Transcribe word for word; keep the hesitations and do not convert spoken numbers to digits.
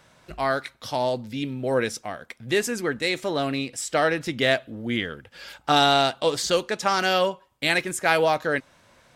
arc called the Mortis arc. This is where Dave Filoni started to get weird. Uh, Ahsoka Tano, Anakin Skywalker, and